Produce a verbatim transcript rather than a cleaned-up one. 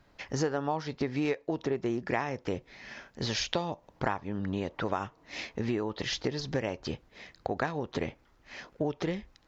за да можете вие утре да играете. Защо правим ние това? Вие утре ще разберете. Кога утре? Утре,